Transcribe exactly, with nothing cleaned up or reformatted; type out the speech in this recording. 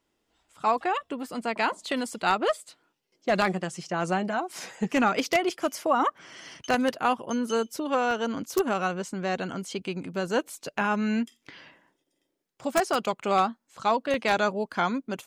Frauke, du bist unser Gast. Schön, dass du da bist. Ja, danke, dass ich da sein darf. Genau, ich stelle dich kurz vor, damit auch unsere Zuhörerinnen und Zuhörer wissen, wer denn uns hier gegenüber sitzt. Ähm, Professor Doktor Frauke Gerda Rohkamp mit